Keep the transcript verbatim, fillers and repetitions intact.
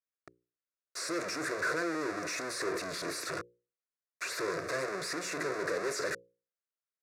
Сэр Джуффин Халли учился от ехидства, что тайным сыщикам наконец